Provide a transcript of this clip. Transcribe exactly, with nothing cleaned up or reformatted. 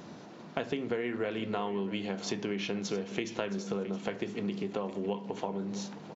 I think very rarely now will we have situations where face time is still an effective indicator of work performance.